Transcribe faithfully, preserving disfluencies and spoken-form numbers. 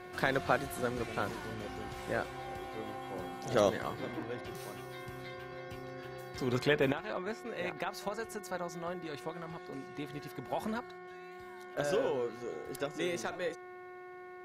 keine Party zusammen geplant. Ja. Ich auch. Ja. So, das klärt ihr nachher am besten. Äh, ja. Gab es Vorsätze zweitausendneun, die ihr euch vorgenommen habt und definitiv gebrochen habt? Ach so, äh, ich dachte... Nee, ich habe mir...